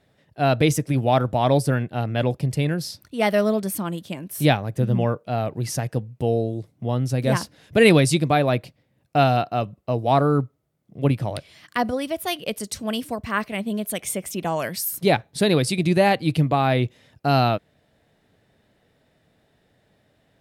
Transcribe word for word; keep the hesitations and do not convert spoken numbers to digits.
uh, basically water bottles. They're in uh, metal containers. Yeah, they're little Dasani cans. Yeah, like they're mm-hmm. the more uh, recyclable ones, I guess. Yeah. But anyways, you can buy like uh, a a water. What do you call it? I believe it's like it's a twenty-four pack, and I think it's like sixty dollars. Yeah. So anyways, you can do that. You can buy. Uh,